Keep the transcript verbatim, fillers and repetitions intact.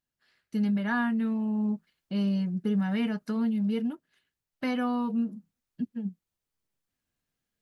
Tienen verano, eh, primavera, otoño, invierno, pero mm, ujú,